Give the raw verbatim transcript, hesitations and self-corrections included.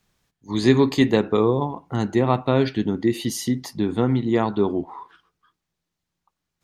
Vous évoquez d'abord un dérapage de nos déficits de vingt milliards d'euros.